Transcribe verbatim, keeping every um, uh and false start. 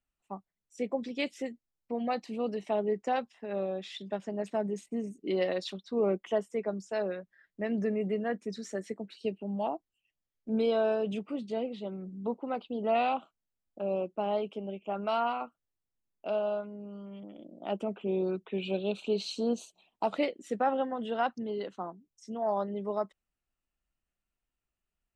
Enfin, c'est compliqué, tu sais, pour moi, toujours de faire des tops. Euh, je suis une personne assez indécise et euh, surtout euh, classer comme ça, euh, même donner des notes et tout, c'est assez compliqué pour moi. Mais euh, du coup, je dirais que j'aime beaucoup Mac Miller, euh, pareil Kendrick Lamar. Euh, attends que, que je réfléchisse. Après, c'est pas vraiment du rap, mais enfin, sinon, en niveau rap,